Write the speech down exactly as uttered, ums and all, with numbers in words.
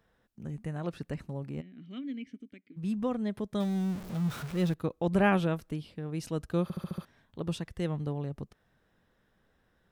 tie najlepšie technológie. Hlavne nech sa to tak výborne potom, vieš, ako odráža v tých výsledkoch, lebo však tie vám dovolia potom